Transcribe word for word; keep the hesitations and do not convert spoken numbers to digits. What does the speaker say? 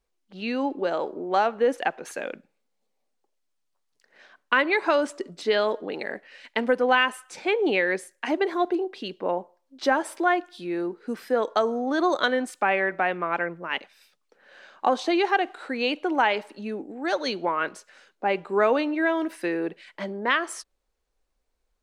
You will love this episode. I'm your host, Jill Winger, and for the last ten years, I've been helping people just like you who feel a little uninspired by modern life. I'll show you how to create the life you really want by growing your own food and master